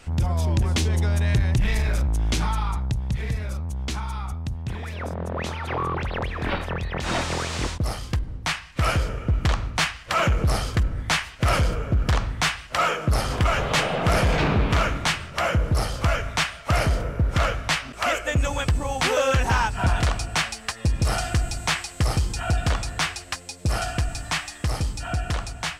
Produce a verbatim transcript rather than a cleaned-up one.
So much bigger than hip hop, hip hop, hip It's the new improved hood hop.